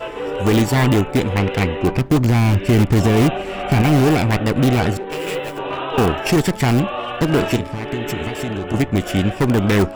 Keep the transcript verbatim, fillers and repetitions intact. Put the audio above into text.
Với lý do điều kiện hoàn cảnh của các quốc gia trên thế giới, khả năng nối lại hoạt động đi lại ổ chưa chắc chắn, tốc độ triển khai tiêm chủng vaccine ngừa covid mười chín không đồng đều